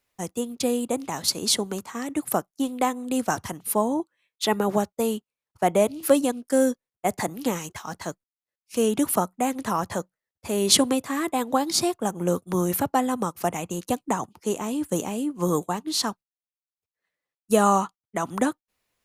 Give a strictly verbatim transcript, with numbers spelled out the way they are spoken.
Thời tiên tri đến đạo sĩ Sumitha, Đức Phật Diên Đăng đi vào thành phố Ramawati và đến với dân cư đã thỉnh Ngài thọ thực. Khi Đức Phật đang thọ thực, thì Sumitha đang quán xét lần lượt mười pháp ba la mật và đại địa chấn động. Khi ấy vị ấy vừa quán xong. Do động đất